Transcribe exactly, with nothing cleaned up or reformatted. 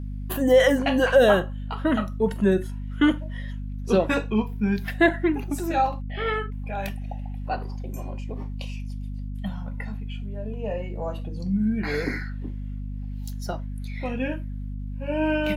Upnut. So. Upnut. Das ist ja auch geil. Warte, ich trinke nochmal einen Schluck. Oh, mein Kaffee ist schon wieder leer, ey. Oh, ich bin so müde. So. Warte.